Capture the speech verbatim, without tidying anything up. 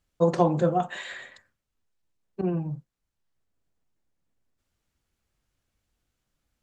沟通，对吧？嗯